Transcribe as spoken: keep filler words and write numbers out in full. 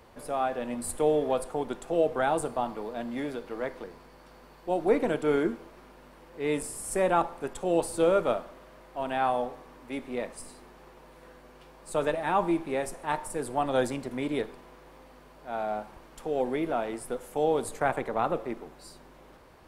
Inside and install what's called the Tor browser bundle and use it directly. What we're going to do is set up the Tor server on our V P S so that our V P S acts as one of those intermediate uh, Tor relays that forwards traffic of other people's.